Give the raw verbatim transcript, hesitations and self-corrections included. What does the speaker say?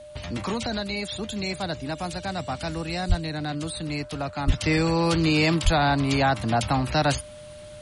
Ny korontana ny fisotro ny fanadinam-panjakana bakalorea nanerana nosy ny tolakandro teo ny emotra ny adina tantara